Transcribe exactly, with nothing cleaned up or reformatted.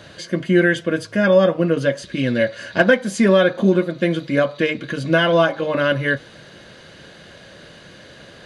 computers, but it's got a lot of Windows X P in there. I'd like to see a lot of cool different things with the update because not a lot going on here.